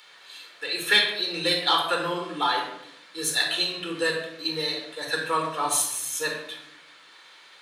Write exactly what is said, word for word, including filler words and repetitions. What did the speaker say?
The effect in late afternoon light is akin to that in a cathedral transept.